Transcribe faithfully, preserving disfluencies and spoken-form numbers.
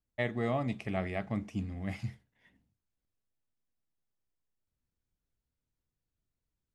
El huevón y que la vida continúe.